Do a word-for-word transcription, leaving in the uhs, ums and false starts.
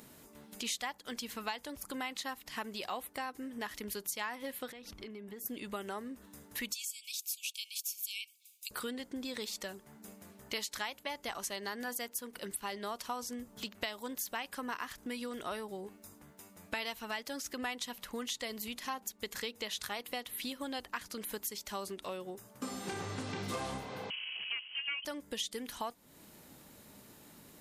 Die Stadt und die Verwaltungsgemeinschaft haben die Aufgaben nach dem Sozialhilferecht in dem Wissen übernommen, für diese nicht zuständig zu sein, begründeten die Richter. Der Streitwert der Auseinandersetzung im Fall Nordhausen liegt bei rund zwei Komma acht Millionen Euro. Bei der Verwaltungsgemeinschaft Hohenstein-Südharz beträgt der Streitwert vierhundertachtundvierzigtausend Euro. Bestimmt Hort